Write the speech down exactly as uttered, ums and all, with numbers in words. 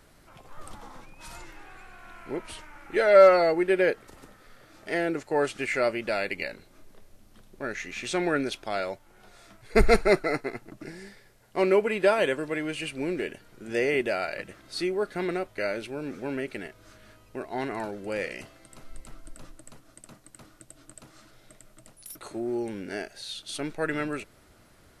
Whoops. Yeah, we did it. And, of course, Deshavi died again. Where is she? She's somewhere in this pile. Oh, nobody died. Everybody was just wounded. They died. See, we're coming up, guys. We're, we're making it. We're on our way. Coolness. Some party members...